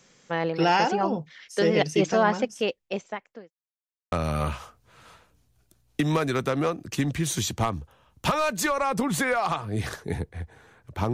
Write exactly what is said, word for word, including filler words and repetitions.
de la alimentación. Claro, se Entonces, eso ejercitan hace más. que, exacto, 아, 입만 이렇다면 김필수 씨 밤 방아 찌어라 돌쇠야. 방